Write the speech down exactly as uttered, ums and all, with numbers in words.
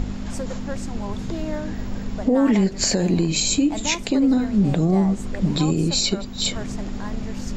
Улица Лисичкина, дом десять.